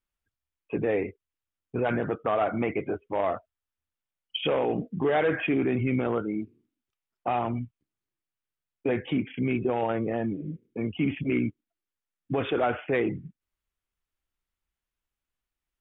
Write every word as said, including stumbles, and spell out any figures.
today because I never thought I'd make it this far. So gratitude and humility um, that keeps me going and, and keeps me, what should I say,